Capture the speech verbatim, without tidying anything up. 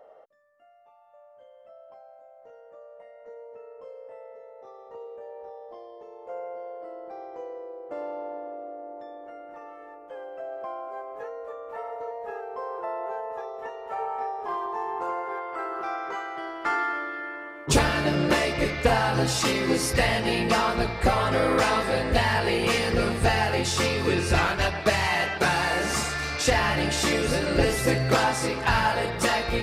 Trying to make a dollar, she was standing on the corner of an alley in the valley. She was on a bad buzz, shining shoes and lips that glossy eyelid.